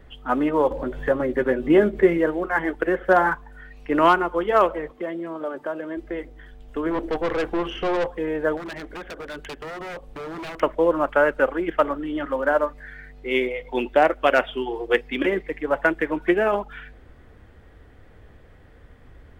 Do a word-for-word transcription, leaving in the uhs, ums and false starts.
amigos, ¿cuánto se llama?, independientes y algunas empresas que nos han apoyado, que este año lamentablemente tuvimos pocos recursos eh, de algunas empresas, pero entre todos, de una u otra forma, a través de rifas, los niños lograron eh, juntar para su vestimenta, que es bastante complicado.